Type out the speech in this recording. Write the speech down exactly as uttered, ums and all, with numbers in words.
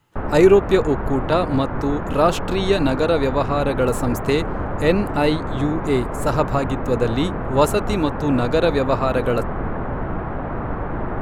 ಐರೋಪ್ಯ ಒಕ್ಕೂಟ ಮತ್ತು ರಾಷ್ಟ್ರೀಯ ನಗರ ವ್ಯವಹಾರಗಳ ಸಂಸ್ಥೆ ಎನ್ ಐ ಯು ಎ ಸಹಭಾಗಿತ್ವದಲ್ಲಿ ವಸತಿ ಮತ್ತು ನಗರ ವ್ಯವಹಾರಗಳ